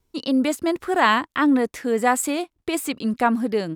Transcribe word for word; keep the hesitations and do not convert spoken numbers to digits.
इनभेस्टमेन्टफोरा आंनो थोजासे पेसिब इंकाम होदों।